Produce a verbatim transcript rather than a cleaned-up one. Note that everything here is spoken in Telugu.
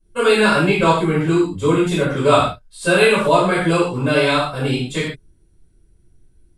అవసరమైన అన్ని డాక్యుమెంట్లు జోడించినట్లుగా సరైన ఫార్మాట్లో ఉన్నాయా అని చెక్